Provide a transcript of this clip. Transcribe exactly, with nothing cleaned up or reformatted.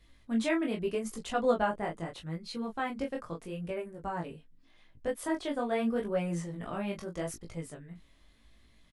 When Germany begins to trouble about that Dutchman, she will find difficulty in getting the body. But such are the languid ways of an Oriental despotism.